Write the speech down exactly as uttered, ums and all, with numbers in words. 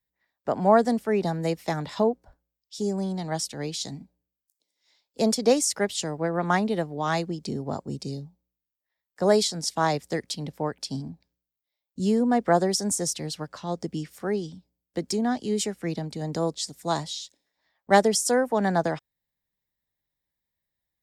But more than freedom, they've found hope, healing, and restoration. In today's scripture, we're reminded of why we do what we do. Galatians five, thirteen to fourteen. You, my brothers and sisters, were called to be free, but do not use your freedom to indulge the flesh. Rather, serve one another